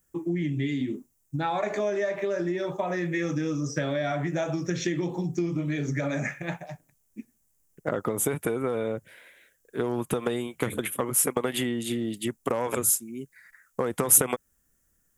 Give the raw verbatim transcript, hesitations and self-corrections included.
o e-mail. Na hora que eu olhei aquilo ali, eu falei, meu Deus do céu, é, a vida adulta chegou com tudo mesmo, galera. Ah, com certeza. é. Eu também, questão de falar semana de, de, de prova, assim, ou então semana